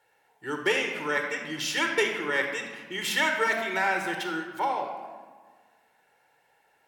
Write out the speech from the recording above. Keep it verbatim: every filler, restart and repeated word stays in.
You're being corrected. You should be corrected. You should recognize that you're at fault.